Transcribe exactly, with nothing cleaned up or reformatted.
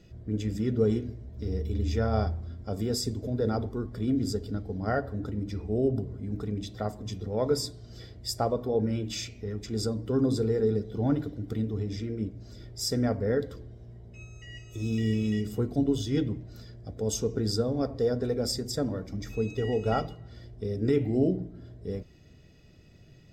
O indivíduo aí, ele já havia sido condenado por crimes aqui na comarca, um crime de roubo e um crime de tráfico de drogas. Estava atualmente é, utilizando tornozeleira eletrônica, cumprindo o regime semiaberto, e foi conduzido, após sua prisão, até a delegacia de Cianorte, onde foi interrogado, é, negou... É,